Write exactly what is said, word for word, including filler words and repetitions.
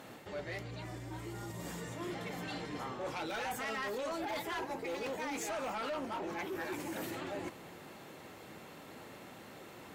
Mueve. Ojalá la jalación de sapo que le caiga. Un solo jalón.